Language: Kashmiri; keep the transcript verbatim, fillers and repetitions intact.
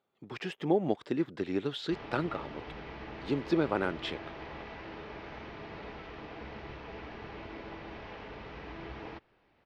بہٕ چھس تمو مختلف دلیلو سۭتۍ تنگ آمت یم ژٕ مےٚ ونان چھکھ۔